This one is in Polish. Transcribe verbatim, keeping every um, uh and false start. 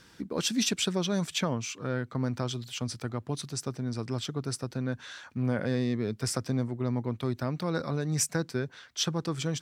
Oczywiście przeważają wciąż komentarze dotyczące tego, po co te statyny, dlaczego te statyny, te statyny w ogóle mogą to i tamto, ale, ale niestety trzeba to wziąć